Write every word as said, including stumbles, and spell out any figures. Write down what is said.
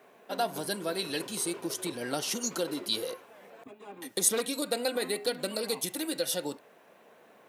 ज्यादा वजन वाली लड़की से कुश्ती लड़ना शुरू कर देती है। इस लड़की को दंगल में देखकर दंगल के जितने भी दर्शक होते